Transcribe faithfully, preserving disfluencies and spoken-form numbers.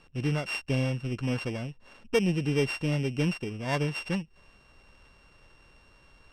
They do not stand for the commercial life, but neither do they stand against it with all their strength.